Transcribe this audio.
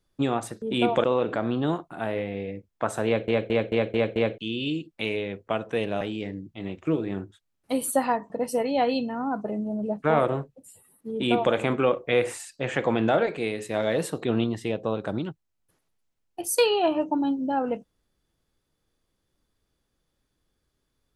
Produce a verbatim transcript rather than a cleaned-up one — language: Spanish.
hace- Y y por todo el camino eh, pasaría aquí, aquí, aquí, aquí, aquí, aquí, eh, parte de la ahí en, en el club, digamos. esa crecería ahí, ¿no? Aprendiendo las cosas Claro. y Y por todo. ejemplo, ¿es, es recomendable que se haga eso, que un niño siga todo el camino? Eh, Sí, es recomendable,